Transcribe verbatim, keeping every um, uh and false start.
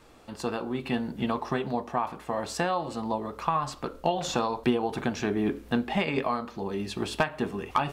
and so that we can, you know, create more profit for ourselves and lower costs, but also be able to contribute and pay our employees respectively. I